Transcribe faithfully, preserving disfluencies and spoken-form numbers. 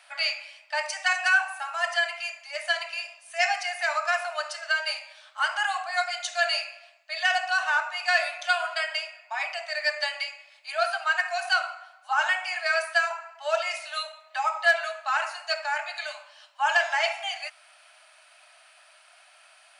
అంటే ఖచ్చితంగా సమాజానికి దేశానికి సేవ చేసే అవకాశం వచ్చిన దాన్ని అందరూ ఉపయోగించుకొని పిల్లలతో హ్యాపీగా ఇంట్లో ఉండండి, బయట తిరగద్దండి. ఈరోజు మన కోసం వాలంటీర్ వ్యవస్థ, పోలీసులు, డాక్టర్లు, పారిశుద్ధ కార్మికులు వాళ్ళ లైఫ్ ని